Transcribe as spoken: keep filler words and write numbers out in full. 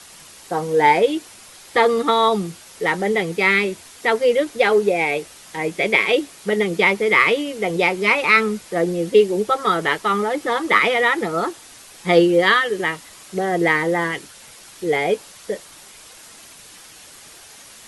Còn lễ tân hôn là bên đàn trai sau khi rước dâu về sẽ đãi, bên đàn trai sẽ đãi đàn gia gái ăn, rồi nhiều khi cũng có mời bà con lối xóm đãi ở đó nữa. Thì đó là là là, là lễ